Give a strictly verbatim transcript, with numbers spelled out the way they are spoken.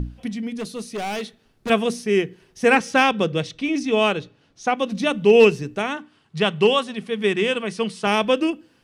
de mídias sociais para você. Será sábado, às quinze horas. Sábado, dia doze, tá? Dia doze de fevereiro, vai ser um sábado.